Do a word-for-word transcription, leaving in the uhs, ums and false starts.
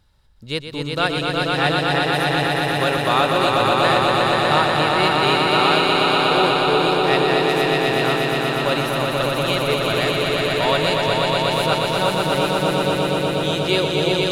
जे तुं'दा इक एल बर्बाद होई जंदा ऐ तां एह्दे लेनदार होर कोई एल दियां परिसंपत्तियें दे परैंत्त औने च सक्षम नेईं होङन की जे ओह्